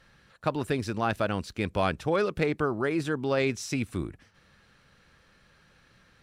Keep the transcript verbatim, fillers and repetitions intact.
A couple of things in life I don't skimp on. Toilet paper, razor blades, seafood.